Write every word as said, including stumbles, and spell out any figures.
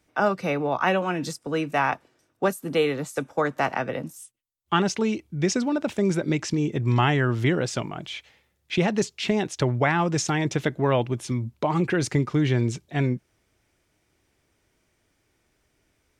okay, well, I don't want to just believe that. What's the data to support that evidence? Honestly, this is one of the things that makes me admire Vera so much. She had this chance to wow the scientific world with some bonkers conclusions, and